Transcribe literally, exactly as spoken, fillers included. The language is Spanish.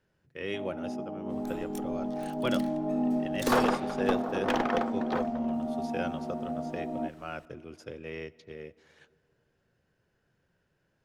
Okey, bueno, eso también me gustaría probar. Bueno, en eso les sucede a ustedes un poco como nos sucede a nosotros, no sé, con el mate, el dulce de leche.